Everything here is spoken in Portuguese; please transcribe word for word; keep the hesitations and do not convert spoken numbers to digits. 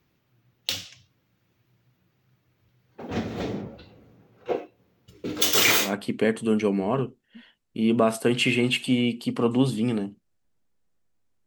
Aqui perto de onde eu moro, e bastante gente que, que produz vinho, né?